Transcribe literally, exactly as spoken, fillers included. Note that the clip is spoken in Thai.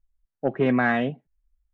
โอเคไหม